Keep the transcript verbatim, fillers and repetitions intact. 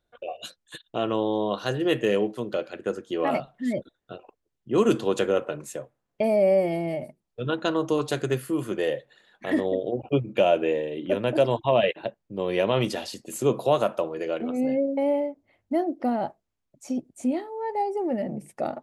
あの、初めてオープンカー借りたときはい、は、はい。あの夜到着だったんですよ。ええ夜中の到着で夫婦で、あの、オープンカーで夜中のハワイの山道走ってすごい怖かった思い出があえりますね。えなんか、ち、治安は大丈夫なんですか？